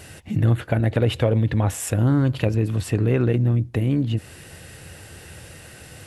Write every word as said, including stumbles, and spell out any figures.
E não ficar naquela história muito maçante, que às vezes você lê, lê e não entende.